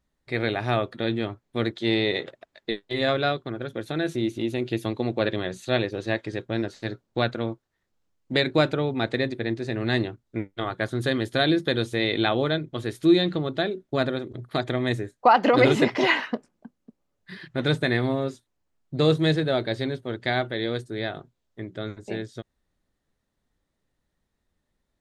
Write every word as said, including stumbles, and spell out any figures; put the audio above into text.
Qué relajado, creo yo, porque he he hablado con otras personas y sí dicen que son como cuatrimestrales, o sea que se pueden hacer cuatro, ver cuatro materias diferentes en un año. No, acá son semestrales, pero se elaboran o se estudian como tal cuatro, cuatro meses. Cuatro Nosotros, meses, te- claro. nosotros tenemos dos meses de vacaciones por cada periodo estudiado, Sí. entonces son